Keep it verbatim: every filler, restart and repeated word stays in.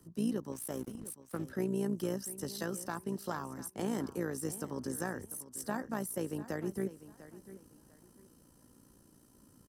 Beatable savings, from premium gifts to show-stopping flowers and irresistible desserts. Start by saving thirty-three.